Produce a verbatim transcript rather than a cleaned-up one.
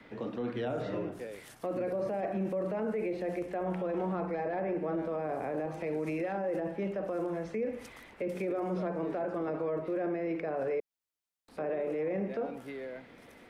el control que hace. Okay. Otra cosa importante que ya que estamos podemos aclarar en cuanto a, a la seguridad de la fiesta, podemos decir, es que vamos a contar con la cobertura médica de para el evento.